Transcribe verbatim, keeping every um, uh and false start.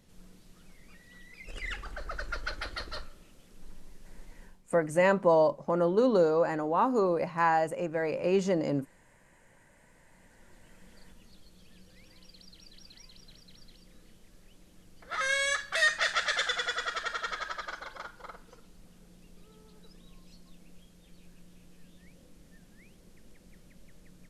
For example, Honolulu and Oahu has a very Asian influence.